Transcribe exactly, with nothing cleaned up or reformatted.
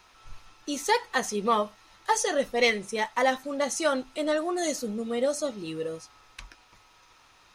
Isaac Asimov hace referencia a la Fundación en algunos de sus numerosos libros.